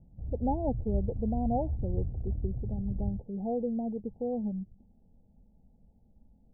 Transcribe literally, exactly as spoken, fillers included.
It now appeared that the man also was to be seated on the donkey, holding Maggie before him.